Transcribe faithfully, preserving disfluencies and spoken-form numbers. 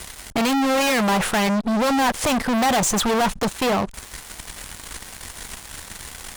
And in your ear, my friend, you will not think who met us as we left the field.